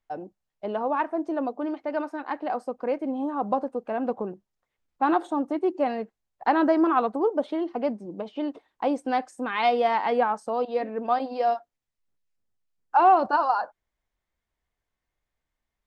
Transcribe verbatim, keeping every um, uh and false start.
اللي هو عارفه انت لما تكوني محتاجه مثلا اكل او سكريات ان هي هبطت والكلام ده كله. فانا في شنطتي كانت انا دايما على طول بشيل الحاجات دي، بشيل اي سناكس معايا، اي عصاير، ميه. اه طبعا.